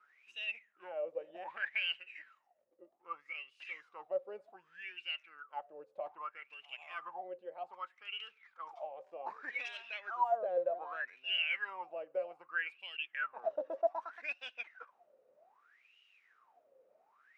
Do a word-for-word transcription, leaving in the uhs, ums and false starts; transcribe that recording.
say? Yeah, I was like, yeah. I was, I was so stoked. My friends for years after afterwards talked about that burst. Like, oh, I remember we went to your house and watched Predator. That was awesome. Yeah, like that was oh, a stand-up event. Yeah, everyone was like, that was the greatest party ever.